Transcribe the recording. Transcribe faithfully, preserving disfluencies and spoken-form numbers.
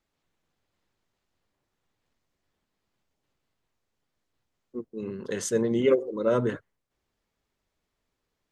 Hmm, e senin iyi o zaman abi.